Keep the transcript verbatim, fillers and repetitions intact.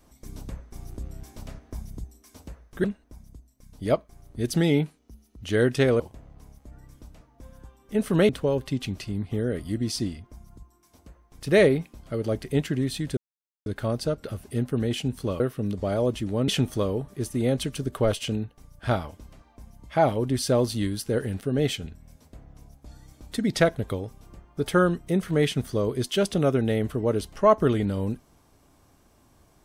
Yep, it's me, Jared Taylor. Information twelve teaching team here at U B C. Today, I would like to introduce you to the concept of information flow from the Biology one. Information flow is the answer to the question, how? How do cells use their information? To be technical, the term information flow is just another name for what is properly known